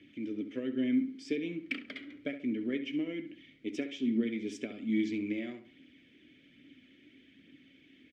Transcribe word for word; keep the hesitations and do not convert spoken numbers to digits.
into the program setting, back into reg mode. It's actually ready to start using now.